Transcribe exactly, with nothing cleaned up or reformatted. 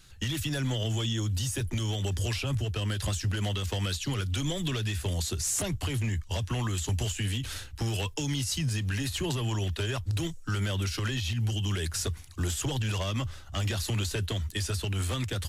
Il est finalement renvoyé au dix-sept novembre prochain pour permettre un supplément d'information à la demande de la défense. Cinq prévenus, rappelons-le, sont poursuivis pour homicides et blessures involontaires, dont le maire de Cholet, Gilles Bourdoulex. Le soir du drame, un garçon de sept ans et sa sœur de vingt-quatre ans